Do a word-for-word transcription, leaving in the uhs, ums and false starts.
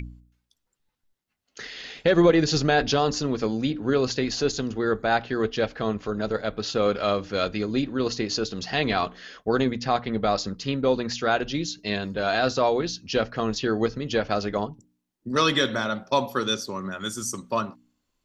Hey everybody, this is Matt Johnson with Elite Real Estate Systems. We're back here with Jeff Cohn for another episode of uh, the Elite Real Estate Systems Hangout. We're going to be talking about some team building strategies, and uh, as always, Jeff Cohn is here with me. Jeff, how's it going? Really good, Matt. I'm pumped for this one, man. This is some fun.